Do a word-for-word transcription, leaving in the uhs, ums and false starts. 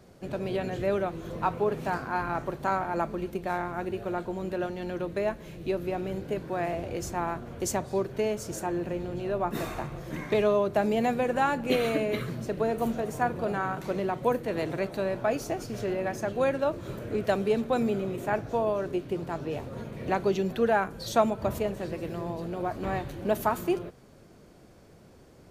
¿Cuántos millones de euros aporta a, aporta a la política agrícola común de la Unión Europea? Y obviamente pues esa, ese aporte, si sale el Reino Unido, va a afectar. Pero también es verdad que se puede compensar con, a, con el aporte del resto de países si se llega a ese acuerdo, y también pues minimizar por distintas vías. La coyuntura somos conscientes de que no, no, va, no, es, no es fácil.